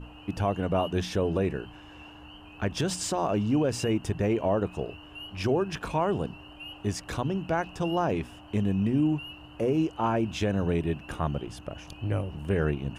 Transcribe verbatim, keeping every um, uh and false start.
Be talking about this show later. I just saw a U S A Today article. George Carlin is coming back to life in a new A I-generated comedy special. No. Very interesting.